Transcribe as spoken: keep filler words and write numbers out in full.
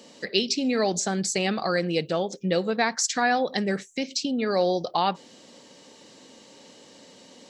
Their eighteen-year-old son, Sam, are in the adult Novavax trial, and their fifteen-year-old